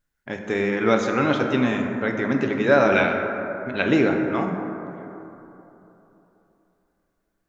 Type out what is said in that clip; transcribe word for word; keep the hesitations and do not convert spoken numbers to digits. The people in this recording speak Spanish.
Este, el Barcelona ya tiene prácticamente liquidada la, la liga, ¿no?